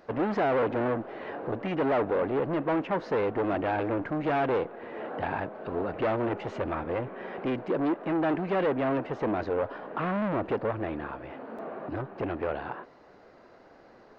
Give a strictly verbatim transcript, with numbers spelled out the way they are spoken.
ဒီဥစားတော့ကျွန်တော်ဟိုတီးတဲ့လောက်ပေါ့လေနှစ်ပေါင်း၆၀အတွင်းမှာဒါလွန်ထူးခြားတဲ့ဒါဟိုအပြောင်းလဲဖြစ်စစ်မှာပဲဒီအင်တန်ထူးခြားတဲ့အပြောင်းလဲဖြစ်စစ်မှာဆိုတော့အားလုံးကပြတ်သွားနိုင်တာပဲเนาะကျွန်တော်ပြောတာ